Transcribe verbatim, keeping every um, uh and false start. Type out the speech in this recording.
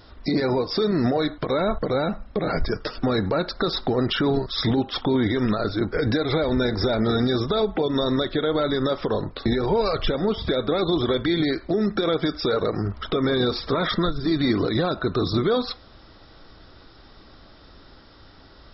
І яго сын мой пра-пра-прадзед. Мой бацька скончыў слуцкую гімназію. Дзяржаўны экзамен не здаў, бо накіравалі на фронт. Яго чамусьці адразу зрабілі унтэр-афіцэрам, што мяне страшна здзівіла. Як это, з вёскі?